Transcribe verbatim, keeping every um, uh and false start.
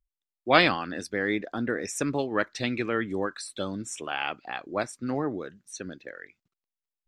Wyon is buried under a simple rectangular York stone slab at West Norwood Cemetery.